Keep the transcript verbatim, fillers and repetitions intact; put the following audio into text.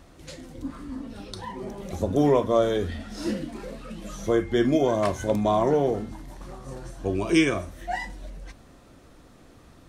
Whakula kai whai pe mua whamalo o ngā ia.